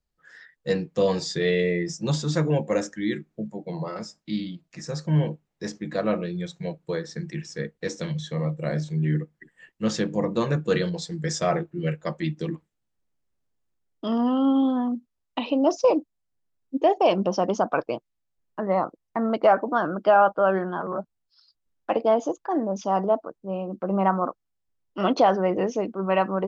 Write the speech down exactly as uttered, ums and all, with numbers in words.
Entonces, no sé, o sea, como para escribir un poco más y quizás como explicarle a los niños cómo puede sentirse esta emoción a través de un libro. No sé, ¿por dónde podríamos empezar el primer capítulo? Mm, es que no sé, antes de empezar esa parte, o sea, a mí me queda como, me quedaba todavía una duda. Porque a veces cuando se habla pues, del primer amor, muchas veces el primer amor